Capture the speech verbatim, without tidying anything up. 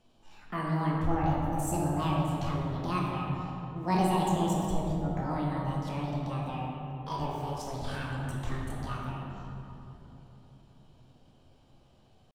are more important than the similarities of coming together. What is that experience of two people going on that journey together and eventually having to come together?